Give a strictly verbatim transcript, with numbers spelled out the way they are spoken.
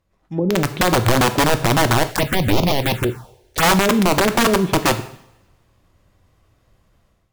મને આટલા બધા લોકોને તમે વાત કરતા ડર લાગે છે. આ મારી મદદ આવી શકે છે.